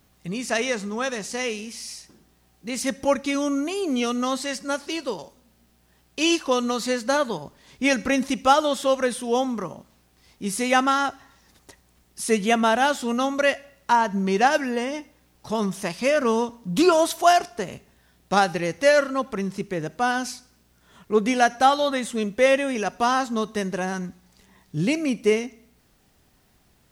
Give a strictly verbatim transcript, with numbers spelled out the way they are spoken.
En Isaías nueve seis dice, porque un niño nos es nacido, hijo nos es dado, y el principado sobre su hombro, y se llama, se llamará su nombre admirable, consejero, Dios fuerte, Padre eterno, príncipe de paz. Lo dilatado de su imperio y la paz no tendrán límite